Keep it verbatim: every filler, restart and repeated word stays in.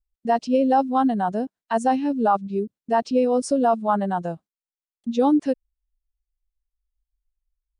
that ye love one another, as I have loved you, that ye also love one another. John thirteen.